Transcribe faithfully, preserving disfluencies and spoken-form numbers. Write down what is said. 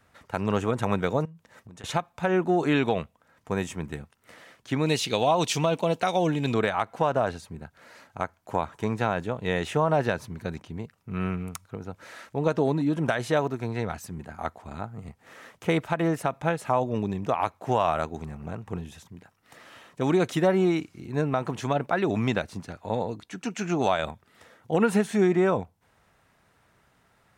단문 오십 원, 장문 백 원, 문자 샵 팔구일공 보내주시면 돼요. 김은혜 씨가 와우 주말권에 딱 어울리는 노래 아쿠아다 하셨습니다. 아쿠아 굉장하죠. 예, 시원하지 않습니까 느낌이? 음 그러면서 뭔가 또 오늘 요즘 날씨하고도 굉장히 맞습니다. 아쿠아. 예. 케이 팔일사팔 사오공구 님도 아쿠아라고 그냥만 보내주셨습니다. 자, 우리가 기다리는 만큼 주말은 빨리 옵니다. 진짜 어 쭉쭉쭉쭉 와요. 어느새 수요일이에요.